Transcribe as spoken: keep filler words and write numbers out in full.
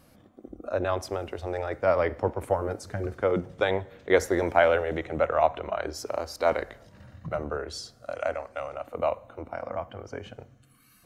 announcement or something like that, like for performance kind of code thing. I guess the compiler maybe can better optimize uh, static members. I, I don't know enough about compiler optimization.